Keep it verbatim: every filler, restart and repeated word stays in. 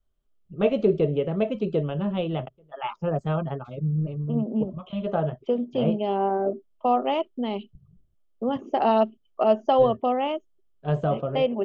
Mấy cái chương trình vậy ta, mấy cái chương trình mà nó hay làm trên Đà Lạt hay là sao ở Đại Nội, em Ừ, em ừ. mất cái tên này. Chương trình Đấy. uh, Forest này, đúng không? Uh, uh, Soul of Forest. À, sao Đấy, tên của